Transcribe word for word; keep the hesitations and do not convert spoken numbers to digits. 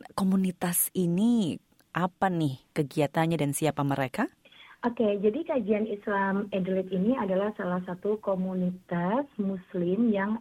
komunitas ini apa nih kegiatannya dan siapa mereka? Oke, okay, jadi Kajian Islam Adelaide ini adalah salah satu komunitas Muslim yang